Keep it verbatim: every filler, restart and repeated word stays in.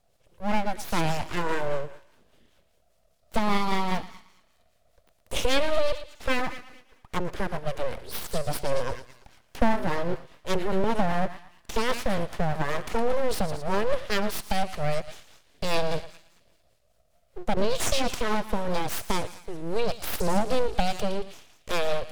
what I would say, um, the candidate for, I'm probably going to say this name up, Provan, and her mother, Catherine Provan, co-owners of One House Bakery in Benicia, California, spent weeks molding, baking, and